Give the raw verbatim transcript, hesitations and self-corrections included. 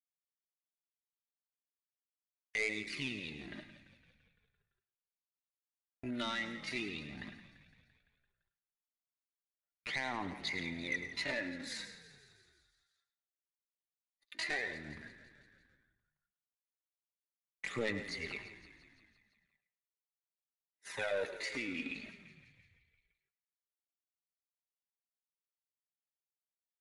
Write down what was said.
eighteen, nineteen, counting in tens, ten, twenty, thirteen,